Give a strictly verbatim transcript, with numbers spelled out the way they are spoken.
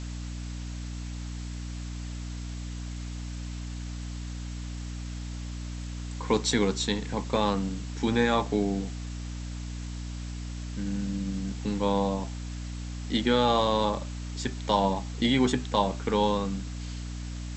그렇지, 그렇지. 약간 분해하고, 음, 뭔가 이겨야 싶다, 이기고 싶다, 그런